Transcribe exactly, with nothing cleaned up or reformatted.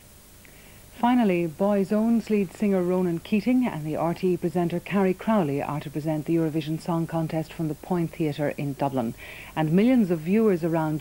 Finally, Boyzone's lead singer Ronan Keating and the R T E presenter Carrie Crowley are to present the Eurovision Song Contest from the Point Theatre in Dublin. And millions of viewers around